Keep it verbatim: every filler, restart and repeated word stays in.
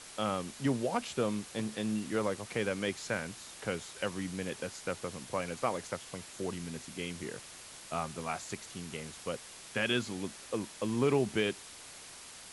um, you watch them and, and you're like, okay, that makes sense because every minute that Steph doesn't play, and it's not like Steph's playing forty minutes a game here, um, the last sixteen games, but that is a, a, a little bit